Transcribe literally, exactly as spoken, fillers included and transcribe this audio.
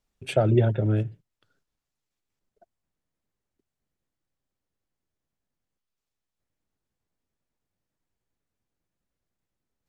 مش عليها كمان.